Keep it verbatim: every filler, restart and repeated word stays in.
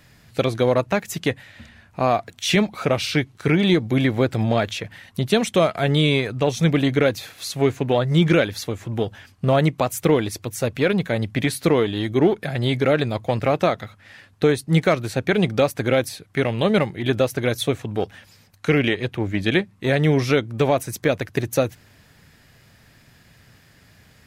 Это разговор о тактике. Чем хороши крылья были в этом матче? Не тем, что они должны были играть в свой футбол, они не играли в свой футбол, но они подстроились под соперника, они перестроили игру, и они играли на контратаках. То есть не каждый соперник даст играть первым номером или даст играть в свой футбол. Крылья это увидели, и они уже к двадцать пятой, к тридцатой